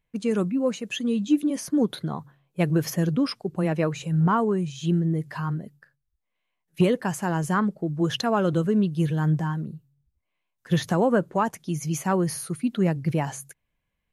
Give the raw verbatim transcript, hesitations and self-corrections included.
gdzie robiło się przy niej dziwnie smutno, jakby w serduszku pojawiał się mały, zimny kamyk. Wielka sala zamku błyszczała lodowymi girlandami. Kryształowe płatki zwisały z sufitu jak gwiazdki.